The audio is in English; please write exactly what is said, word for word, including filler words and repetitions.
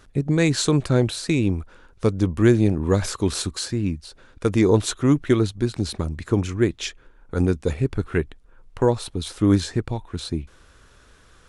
It may sometimes seem that the brilliant rascal succeeds, that the unscrupulous businessman becomes rich, and that the hypocrite prospers through his hypocrisy.